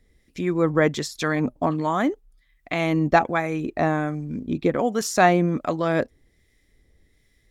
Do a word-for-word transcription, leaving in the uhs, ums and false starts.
if you were registering online. And that way um, you get all the same alerts